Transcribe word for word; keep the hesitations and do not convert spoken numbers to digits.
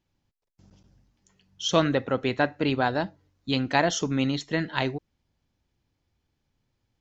Són de propietat privada i encara subministren aigua.